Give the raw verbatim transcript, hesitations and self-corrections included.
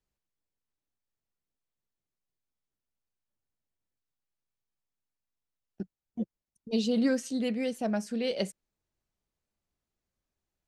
Mais j'ai lu aussi le début et ça m'a saoulée. Est-ce